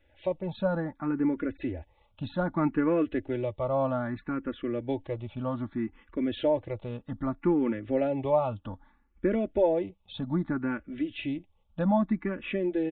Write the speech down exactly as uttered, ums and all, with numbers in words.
Fa pensare alla democrazia. Chissà quante volte quella parola è stata sulla bocca di filosofi come Socrate e Platone, volando alto, però poi, seguita da V C, Demotica scende